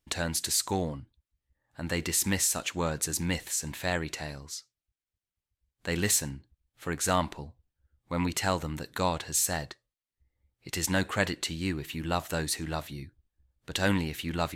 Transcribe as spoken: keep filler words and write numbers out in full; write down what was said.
turns to scorn, and they dismiss such words as myths and fairy tales. They listen, for example, when we tell them that God has said, "It is no credit to you if you love those who love you, but only if you love